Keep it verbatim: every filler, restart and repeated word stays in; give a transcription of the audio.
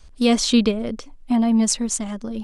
Yes, she did, and I miss her sadly.